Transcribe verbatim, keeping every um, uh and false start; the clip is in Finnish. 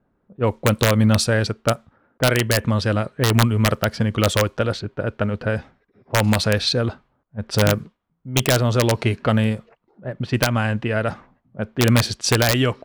joukkueen toiminnassa edes, että Gary Bettman siellä ei mun ymmärtääkseni kyllä soittele sitten, että nyt hei, homma seis siellä. Että se, mikä se on se logiikka, niin sitä mä en tiedä. Että ilmeisesti siellä ei ole